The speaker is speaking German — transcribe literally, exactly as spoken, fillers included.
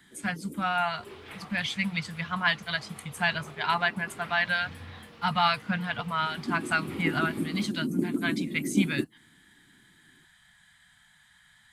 ist halt super, super erschwinglich und wir haben halt relativ viel Zeit. Also wir arbeiten halt zwar beide, aber können halt auch mal einen Tag sagen, okay, jetzt arbeiten wir nicht und dann sind halt relativ flexibel.